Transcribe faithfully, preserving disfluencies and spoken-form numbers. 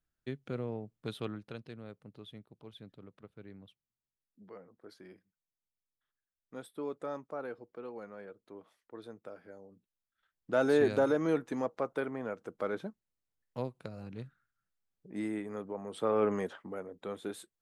Sí, pero pues solo el treinta y nueve punto cinco por ciento lo preferimos. Bueno, pues sí. No estuvo tan parejo, pero bueno, hay harto porcentaje aún. Sí, Dale, dale dale. mi última para terminar, ¿te parece? Ok, dale. Y nos vamos a dormir. Bueno, entonces